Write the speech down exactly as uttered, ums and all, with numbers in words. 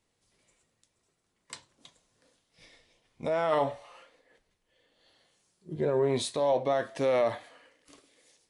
Now we're going to reinstall back to